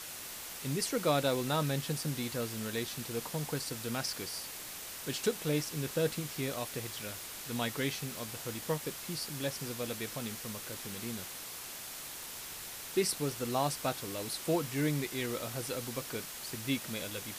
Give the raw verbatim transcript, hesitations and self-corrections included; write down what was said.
In this regard, I will now mention some details in relation to the conquest of Damascus, which took place in the thirteenth year after Hijrah, the migration of the Holy Prophet, peace and blessings of Allah be upon him, from Makkah to Medina. This was the last battle that was fought during the era of Hazrat Abu Bakr Siddiq, may Allah be